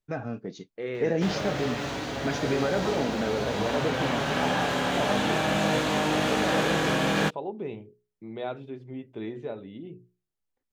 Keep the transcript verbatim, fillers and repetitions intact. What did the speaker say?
da Ranked. Era Insta bem, mas também não era bronze, né? Eu era bronze. Você falou bem. Em meados de dois mil e treze ali,